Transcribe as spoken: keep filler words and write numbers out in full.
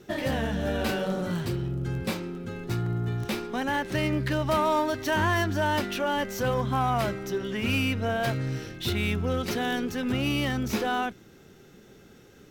Girl, when I think of all the times I've tried so hard to leave her, she will turn to me and start